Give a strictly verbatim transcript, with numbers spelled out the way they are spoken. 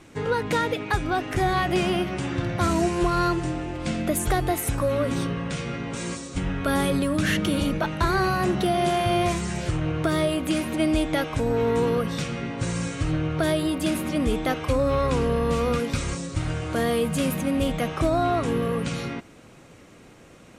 Блокады, адвокаты, а умам тоска тоской. По Илюшке и по Анке, по единственный такой, по единственный такой, по единственный такой.